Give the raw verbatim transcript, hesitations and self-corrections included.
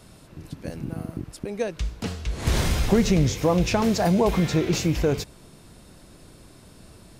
it's been, uh, it's been good. Greetings, drum chums, and welcome to issue thirteen.